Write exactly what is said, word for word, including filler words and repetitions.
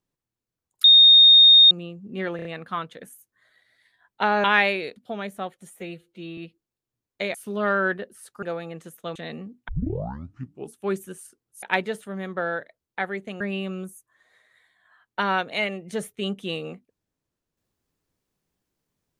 me nearly unconscious. Uh, I pull myself to safety. A slurred scream going into slow motion. People's voices. I just remember everything screams, um, and just thinking